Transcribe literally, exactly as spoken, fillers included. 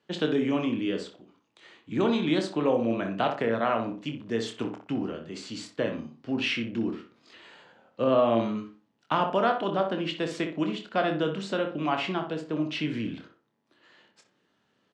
Este de Ion Iliescu. Ion Iliescu, la un moment dat, că era un tip de structură, de sistem, pur și dur, a apărat odată niște securiști care dăduseră cu mașina peste un civil.